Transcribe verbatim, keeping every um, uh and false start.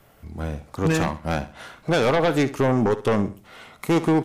네, 그렇죠. 네. 네. 그러니까 여러 가지 그런 뭐 어떤 그, 그